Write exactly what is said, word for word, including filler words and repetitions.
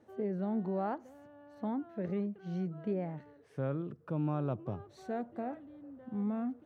Ses angoisses sont frigidaires. Seul comme un lapin. Chacun main